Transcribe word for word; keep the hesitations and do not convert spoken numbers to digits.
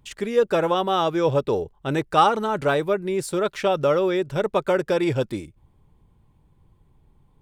નિષ્ક્રિય કરવામાં આવ્યો હતો અને કારના ડ્રાઈવરની સુરક્ષા દળોએ ધરપકડ કરી હતી.